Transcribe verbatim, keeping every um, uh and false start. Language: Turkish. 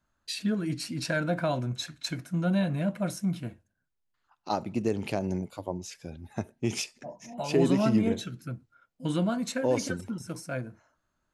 İki yıl iç, içeride kaldın. Çık, çıktığında ne ne yaparsın ki? Abi giderim kendimi kafamı sıkarım. Hiç A- O şeydeki zaman niye gibi çıktın? O zaman içerideyken olsun. sır sıksaydın.